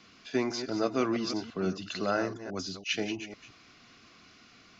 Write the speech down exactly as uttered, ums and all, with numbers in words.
Thinks another reason for the decline was a change